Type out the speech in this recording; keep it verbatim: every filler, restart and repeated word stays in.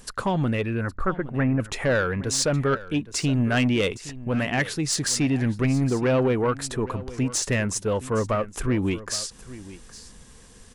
culminated in a perfect reign of terror in December eighteen ninety-eight, when they actually succeeded in bringing the railway works to a complete standstill for about three weeks.